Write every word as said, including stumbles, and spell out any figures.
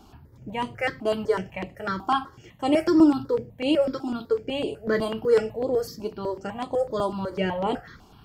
jaket dan jaket. Kenapa? Karena itu menutupi untuk menutupi badanku yang kurus gitu. Karena aku kalau mau jalan